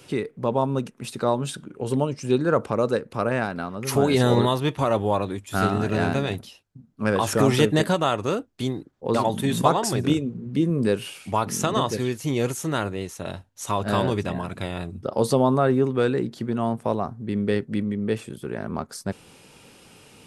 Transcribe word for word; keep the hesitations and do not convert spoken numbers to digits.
ki babamla gitmiştik almıştık. O zaman üç yüz elli lira para da para yani anladın mı? Çok Hani o inanılmaz bir para bu arada, üç yüz elli ha lira ne yani demek? evet şu Asgari an ücret tabii ne ki kadardı? o bin altı yüz falan max mıydı? bin bindir Baksana, asgari nedir? ücretin yarısı neredeyse. Salkano bir Evet de yani. marka yani. Da- O zamanlar yıl böyle iki bin on falan. bin, bin beş yüzdür yani max. Ne